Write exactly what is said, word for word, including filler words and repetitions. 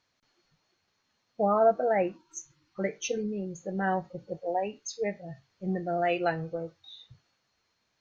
Kuala Belait literally means the mouth of the Belait River in the Malay language.